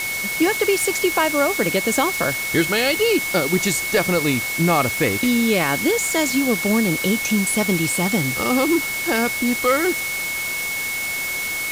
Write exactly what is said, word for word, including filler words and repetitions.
You have to be sixty-five or over to get this offer. Here's my I D, uh, which is definitely not a fake. Yeah, this says you were born in eighteen seventy-seven. Um, happy birthday.